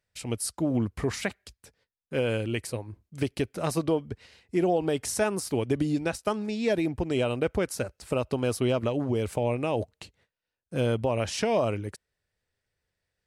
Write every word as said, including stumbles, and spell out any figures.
som ett skolprojekt. Eh, liksom. Vilket, alltså då, it all makes sense då. Det blir ju nästan mer imponerande på ett sätt för att de är så jävla oerfarna och eh, bara kör liksom.